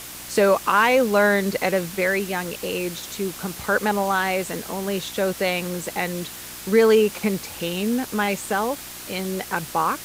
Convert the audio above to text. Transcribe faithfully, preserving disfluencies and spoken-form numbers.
So I learned at a very young age to compartmentalize and only show things and really contain myself in a box